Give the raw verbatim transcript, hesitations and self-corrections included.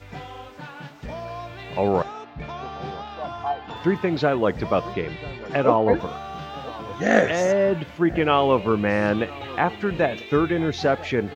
All right. Three things I liked about the game. Ed Oliver. Yes. Ed freaking Oliver, man. After that third interception,